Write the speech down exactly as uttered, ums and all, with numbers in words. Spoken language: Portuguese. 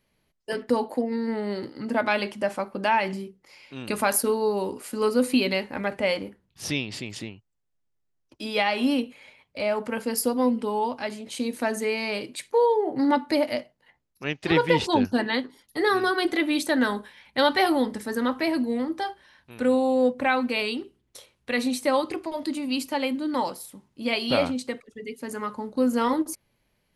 Eu tô com um, um trabalho aqui da faculdade, que eu Hum, faço filosofia, né? A matéria. sim, sim, sim. E aí, é, o professor mandou a gente fazer, tipo, uma, per- Uma é uma entrevista. pergunta, né? Não, não é Hum, uma entrevista, não. É uma pergunta, fazer uma pergunta hum, pro, pra alguém, pra gente ter outro ponto de vista além do nosso. E aí, a tá. gente depois vai ter que fazer uma conclusão.